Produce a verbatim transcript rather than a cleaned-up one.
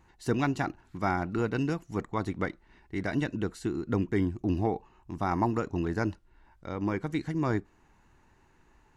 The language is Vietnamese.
sớm ngăn chặn và đưa đất nước vượt qua dịch bệnh thì đã nhận được sự đồng tình, ủng hộ và mong đợi của người dân. À, mời các vị khách mời.